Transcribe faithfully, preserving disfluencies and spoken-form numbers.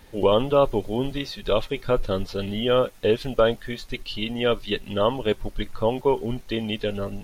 Ruanda, Burundi, Südafrika, Tansania, Elfenbeinküste, Kenia, Vietnam, Republik Kongo und den Niederlanden.